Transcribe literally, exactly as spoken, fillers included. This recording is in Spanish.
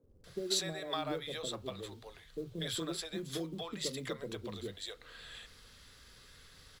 Sede maravillosa para el fútbol. Es una sede futbolísticamente por definición.